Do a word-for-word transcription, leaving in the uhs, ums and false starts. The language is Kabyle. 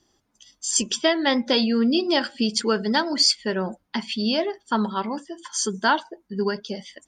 Seg tama n tayunin iɣef yettwabna usefru, afyir, tameɣrut, taṣeddart d wakat.